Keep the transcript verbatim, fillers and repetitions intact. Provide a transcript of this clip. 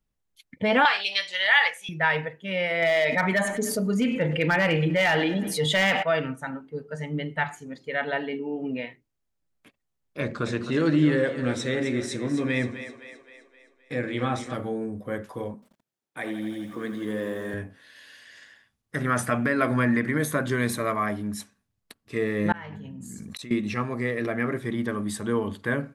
Però in linea generale sì, dai, perché capita spesso così perché magari l'idea all'inizio c'è, poi non sanno più che cosa inventarsi per tirarla alle lunghe. Ecco, se ti devo dire una serie che secondo me è rimasta comunque, ecco, ai, come dire, è rimasta bella come le prime stagioni è stata Vikings, che Vikings. mh, sì, diciamo che è la mia preferita, l'ho vista due volte.